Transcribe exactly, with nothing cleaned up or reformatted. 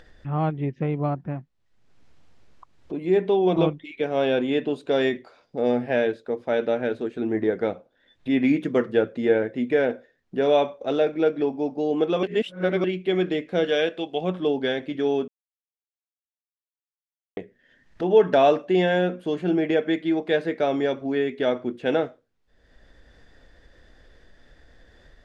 हाँ जी, सही बात है। तो ये तो मतलब और ठीक है, हाँ यार, ये तो उसका एक अ, है, इसका फायदा है सोशल मीडिया का, कि रीच बढ़ जाती है, ठीक है। जब आप अलग अलग लोगों को, मतलब इस तरीके में देखा जाए तो बहुत लोग हैं कि जो, तो वो डालते हैं सोशल मीडिया पे कि वो कैसे कामयाब हुए, क्या कुछ है ना।